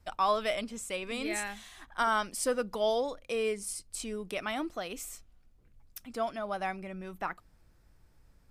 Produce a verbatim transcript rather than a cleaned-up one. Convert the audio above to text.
all of it into savings. Yeah. Um, so the goal is to get my own place. I don't know whether I'm going to move back